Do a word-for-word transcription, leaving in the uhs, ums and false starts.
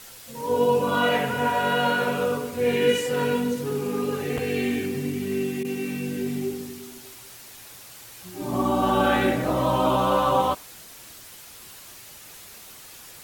O my help, hasten to aid me. My God.